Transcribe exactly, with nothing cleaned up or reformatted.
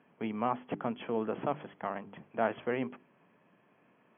we must control the surface current. That is very important.